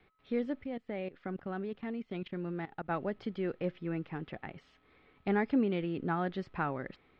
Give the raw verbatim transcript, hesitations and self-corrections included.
Here's a P S A from Columbia County Sanctuary Movement about what to do if you encounter ICE. In our community, knowledge is power.